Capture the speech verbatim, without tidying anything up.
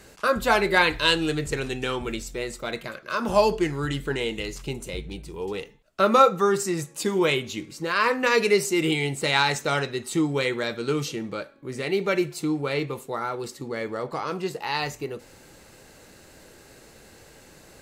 I'm trying to grind unlimited on the no money spend squad account. I'm hoping Rudy Fernandez can take me to a win. I'm up versus two-way Juice. Now, I'm not going to sit here and say I started the two-way revolution, but was anybody two-way before I was two-way Roko? I'm just asking a